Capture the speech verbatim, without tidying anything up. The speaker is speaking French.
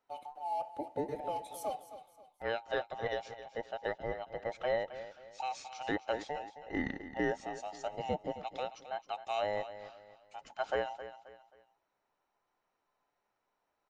Tu peux faire.